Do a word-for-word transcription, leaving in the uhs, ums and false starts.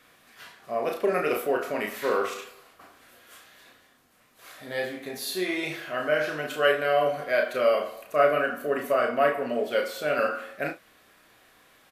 Uh, let's put it under the four twenty first. And as you can see, our measurements right now at uh, five hundred forty-five micromoles at center. And